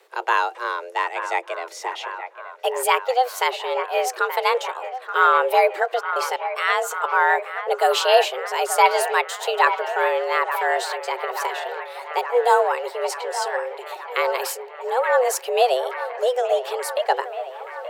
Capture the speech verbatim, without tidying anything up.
about um, that executive session. Executive session is confidential, um, very purposely so, as are negotiations. I said as much to Doctor Perone in that first executive session, that no one, he was concerned, and I said, no one on this committee legally can speak about it.